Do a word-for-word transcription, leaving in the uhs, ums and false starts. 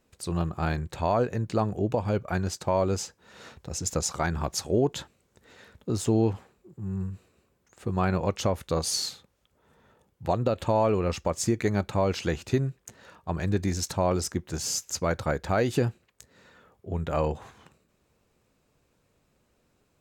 sondern ein Tal entlang oberhalb eines Tales. Das ist das Reinhardsrot. Das ist so mh, für meine Ortschaft das Wandertal oder Spaziergängertal schlechthin. Am Ende dieses Tales gibt es zwei, drei Teiche und auch